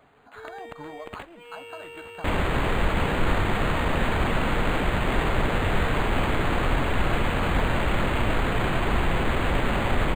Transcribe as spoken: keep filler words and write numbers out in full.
I grew up, I didn't, I thought I just